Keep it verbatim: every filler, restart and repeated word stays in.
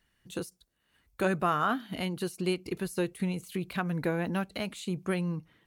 just go by and just let episode twenty-three come and go and not actually bring